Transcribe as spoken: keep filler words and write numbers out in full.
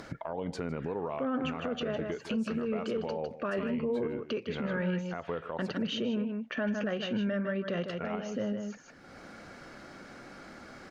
Arlington and Little Rock branch projects included bilingual dictionaries you know, and machine translation memory databases.